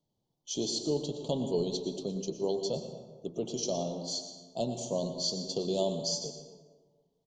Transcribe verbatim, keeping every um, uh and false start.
She escorted convoys between Gibraltar, the British Isles, and France until the armistice.